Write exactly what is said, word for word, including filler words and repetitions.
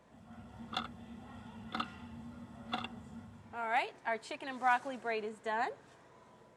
All right, our chicken and broccoli braid is done.